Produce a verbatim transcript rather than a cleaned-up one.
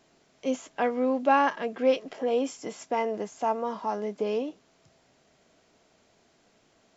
is Aruba a great place to spend the summer holiday